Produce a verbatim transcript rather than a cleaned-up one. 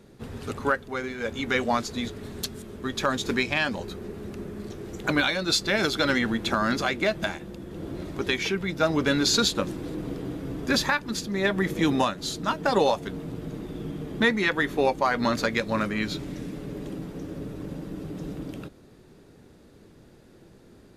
the correct way that eBay wants these returns to be handled. I mean, I understand there's going to be returns, I get that, but they should be done within the system. This happens to me every few months, not that often. Maybe every four or five months I get one of these.